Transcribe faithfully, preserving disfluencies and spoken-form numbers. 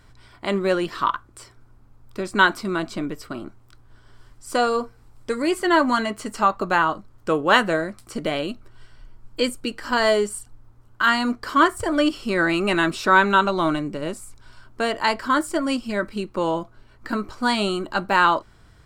and really hot. There's not too much in between. So the reason I wanted to talk about the weather today is because I am constantly hearing, and I'm sure I'm not alone in this, but I constantly hear people complain about